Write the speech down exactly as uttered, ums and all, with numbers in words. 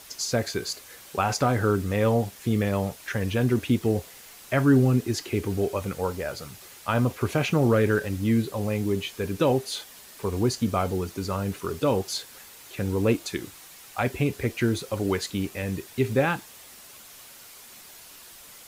sexist. Last I heard, male, female, transgender people, everyone is capable of an orgasm. I'm a professional writer and use a language that adults, for the Whiskey Bible is designed for adults, can relate to. I paint pictures of a whiskey, and if that